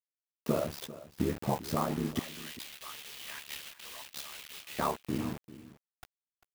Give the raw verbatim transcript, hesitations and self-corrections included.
First, the epoxide is calcium